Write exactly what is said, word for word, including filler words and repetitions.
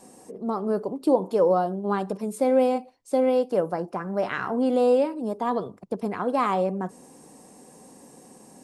Mọi người cũng chuộng kiểu ờ, ngoài chụp hình series series kiểu váy trắng với áo ghi lê á, thì người ta vẫn chụp hình áo dài mặc